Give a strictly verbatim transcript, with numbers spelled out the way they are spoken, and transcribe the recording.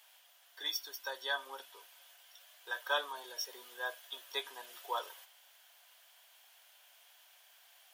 Cristo está ya muerto. La calma y la serenidad impregnan el cuadro.